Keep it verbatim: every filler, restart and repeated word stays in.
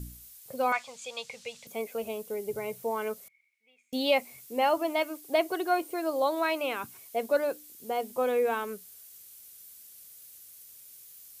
because I reckon Sydney could be potentially heading through the grand final this year. Melbourne, they've they've got to go through the long way now. They've got to they've got to um